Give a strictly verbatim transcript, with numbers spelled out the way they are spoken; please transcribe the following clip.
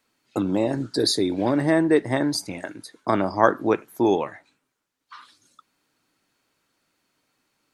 A man does a onehanded handstand on a hardwood floor.